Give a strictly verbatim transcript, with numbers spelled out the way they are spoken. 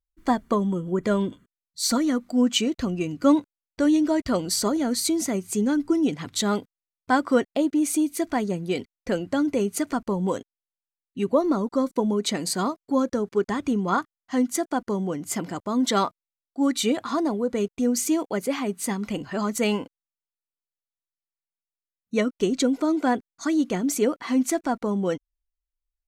法部門活動，所有僱主同員工都應該同所有宣誓治安官員合作，包括 A B C 執法人員同當地執法部門。如果某個服務場所過度撥打電話向執法部門尋求幫助，僱主可能會被吊銷或者係暫停許可證。有幾種方法可以減少向執法部門